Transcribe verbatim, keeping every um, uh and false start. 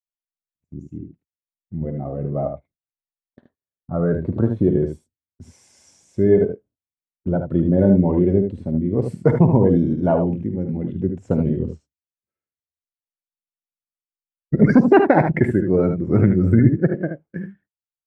Sí, sí. Bueno, a ver, va. A ver, ¿qué prefieres? ¿Ser la primera en morir de tus amigos o el- la última en morir de tus amigos? Que se jodan tus amigos, ¿sí?